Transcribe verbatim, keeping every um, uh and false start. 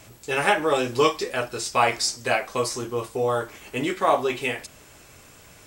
And I hadn't really looked at the spikes that closely before, and you probably can't